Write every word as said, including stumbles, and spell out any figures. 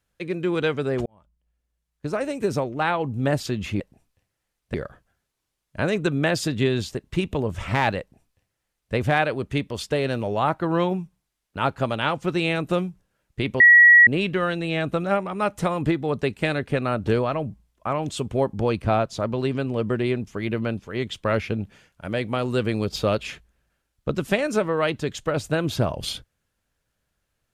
They can do whatever they want. Because I think there's a loud message here. here. I think the message is that people have had it. They've had it with people staying in the locker room, not coming out for the anthem, people need during the anthem. Now, I'm not telling people what they can or cannot do. I don't I don't support boycotts. I believe in liberty and freedom and free expression. I make my living with such. But the fans have a right to express themselves.